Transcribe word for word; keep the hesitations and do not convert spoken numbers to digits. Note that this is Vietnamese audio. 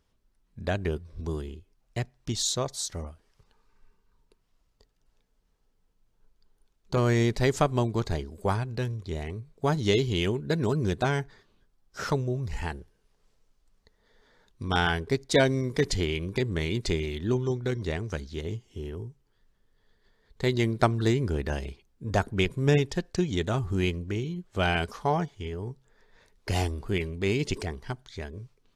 đã được mười episodes rồi. Tôi thấy pháp môn của thầy quá đơn giản, quá dễ hiểu đến nỗi người ta không muốn hành. Mà cái chân, cái thiện, cái mỹ thì luôn luôn đơn giản và dễ hiểu. Thế nhưng tâm lý người đời đặc biệt mê thích thứ gì đó huyền bí và khó hiểu. Càng huyền bí thì càng hấp dẫn.